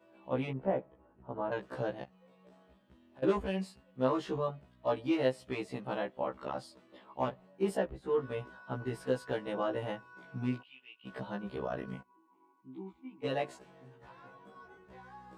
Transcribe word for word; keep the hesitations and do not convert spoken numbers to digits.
और ये इनफैक्ट हमारा घर है। हेलो फ्रेंड्स, मैं हूं शुभम और ये है स्पेस इन्फिनिट पॉडकास्ट। और इस एपिसोड में हम डिस्कस करने वाले हैं मिल्की वे की कहानी के बारे में। दूसरी गैलेक्सी